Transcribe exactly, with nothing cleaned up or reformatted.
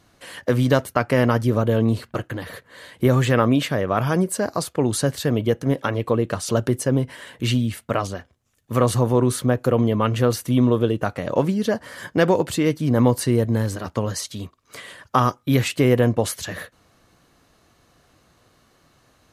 Vídat také na divadelních prknech. Jeho žena Míša je varhanice a spolu se třemi dětmi a několika slepicemi žijí v Praze. V rozhovoru jsme kromě manželství mluvili také o víře nebo o přijetí nemoci jedné z ratolestí. A ještě jeden postřeh.